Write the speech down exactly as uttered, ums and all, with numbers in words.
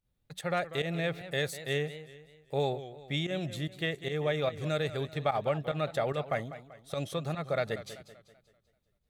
ଛଡ଼ା N F S A O P M G K A Y ଅଧୀନରେ ହେଉଥିବା ଆବଣ୍ଟନ ଚାଉଳ ପାଇଁ ସଂଶୋଧନ କରାଯାଇଛି ।